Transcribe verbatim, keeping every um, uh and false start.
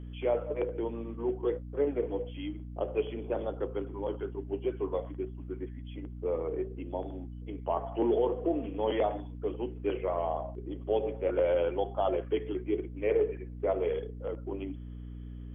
și asta este un lucru extrem de nociv. Asta și înseamnă că pentru noi, pentru bugetul, va fi destul de dificil să estimăm impactul. Oricum, noi am căzut deja impozitele locale pe clădiri nerezidențiale cu un